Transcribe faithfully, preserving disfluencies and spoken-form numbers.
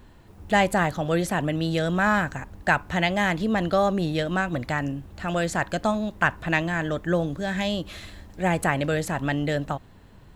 รายจ่ายของบริษัทมันมีเยอะมากอ่ะกับพนักงานที่มันก็มีเยอะมากเหมือนกันทางบริษัทก็ต้องตัดพนักงานลดลงเพื่อให้รายจ่ายในบริษัทมันเดินต่อ